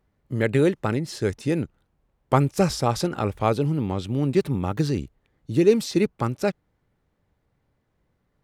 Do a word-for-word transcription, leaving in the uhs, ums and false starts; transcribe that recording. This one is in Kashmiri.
مےٚ ڈٲلۍ پنٕنۍ سٲتھین پنژہَ ساسن الفاظن ہنٛد مضمون دتھ مغٕزٕے ییٚلہ أمۍ صرف پنژہَ